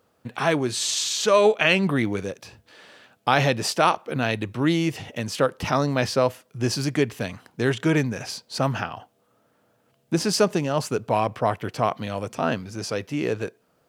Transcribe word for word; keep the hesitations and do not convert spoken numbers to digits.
I was so angry with it. I had to stop and I had to breathe and start telling myself, this is a good thing. There's good in this somehow. This is something else that Bob Proctor taught me all the time, is this idea that